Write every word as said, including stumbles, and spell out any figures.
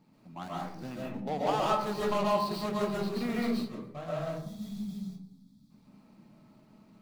Mas louvado seja nosso Senhor Jesus Cristo.